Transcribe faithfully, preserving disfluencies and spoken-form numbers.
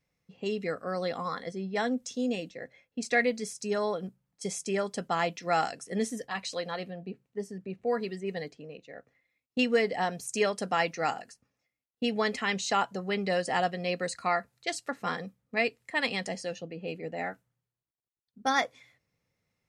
behavior early on. As a young teenager, he started to steal and to steal to buy drugs. And this is actually not even, be, this is before he was even a teenager. He would um, steal to buy drugs. He one time shot the windows out of a neighbor's car just for fun, right? Kind of antisocial behavior there. But